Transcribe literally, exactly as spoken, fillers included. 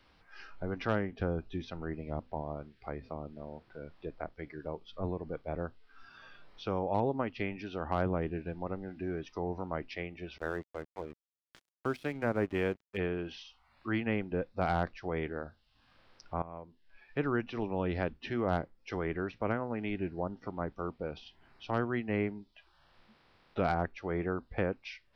I've been trying to do some reading up on Python though to get that figured out a little bit better. So all of my changes are highlighted, and what I'm going to do is go over my changes very quickly. First thing that I did is renamed it the actuator. Um, it originally had two actuators, but I only needed one for my purpose. So I renamed the actuator pitch